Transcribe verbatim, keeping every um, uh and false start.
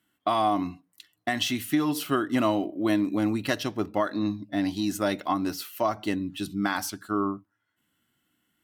Um, and she feels for, you know, when, when we catch up with Barton and he's like on this fucking just massacre